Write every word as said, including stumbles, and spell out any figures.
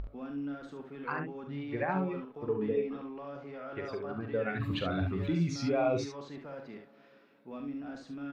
Hay un grave problema que seguramente habrán escuchado en las noticias